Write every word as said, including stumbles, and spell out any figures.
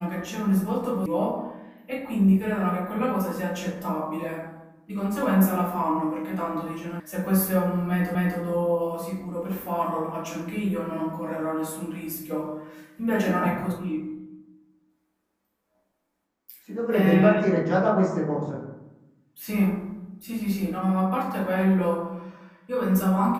che c'è un risvolto positivo e quindi credono che quella cosa sia accettabile. Di conseguenza la fanno, perché tanto dicono se questo è un metodo, metodo sicuro per farlo, lo faccio anche io, non correrò nessun rischio. Invece non è così. Si dovrebbe eh, partire già da queste cose. Sì, sì, sì, sì, no, a parte quello, io pensavo anche